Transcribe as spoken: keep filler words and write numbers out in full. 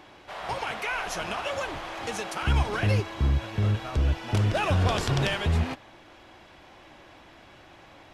Oh my gosh, another one? Is it time already? That'll cause some damage.